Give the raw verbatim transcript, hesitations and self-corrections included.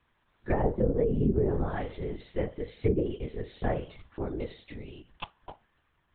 Gradually he realizes that the city is a site for mystery.